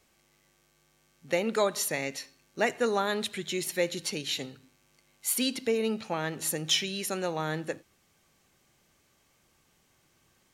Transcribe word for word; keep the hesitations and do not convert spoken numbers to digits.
Then God said, "Let the land produce vegetation, seed-bearing plants and trees on the land that